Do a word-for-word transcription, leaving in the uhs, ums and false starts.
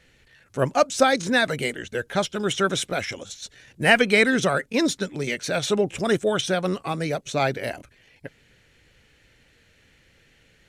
From Upsides Navigators, their customer service specialists. Navigators are instantly accessible twenty-four seven on the Upside app.